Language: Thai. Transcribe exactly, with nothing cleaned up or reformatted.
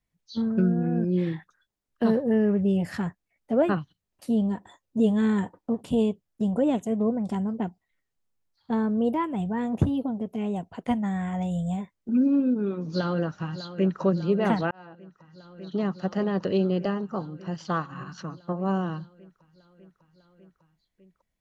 อือืมมเออค่ะเออดีค่ะแต่ว่าค่ะหญิงอ่ะหญิงอ่ะโอเคหญิงก็อยากจะรู้เหมือนกันว่าแบบเอ่อมีด้านไหนบ้างที่คุณกระแตอยากพัฒนาอะไรอย่างเงี้ยอืมเราเหรอคะเป็นคนที่แบบว่าค่ะอยากพัฒนาตัวเองในด้านของภาษาค่ะเพราะว่า